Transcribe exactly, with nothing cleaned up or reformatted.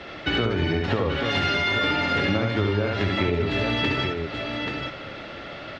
Soy director. No hay que olvidarse que